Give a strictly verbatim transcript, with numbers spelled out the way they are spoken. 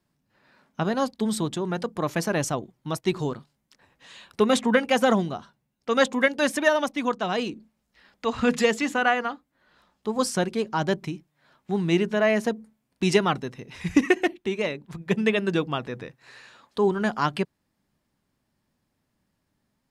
अबे ना तुम सोचो, मैं तो प्रोफेसर ऐसा हूँ मस्तीखोर, तो मैं स्टूडेंट कैसा रहूँगा? तो मैं स्टूडेंट तो इससे भी ज़्यादा मस्तीखोर था भाई। तो जैसे सर आए ना, तो वो सर की एक आदत थी, वो मेरी तरह ऐसे पीजे मारते थे ठीक है, गंदे गंदे जोक मारते थे। तो उन्होंने आके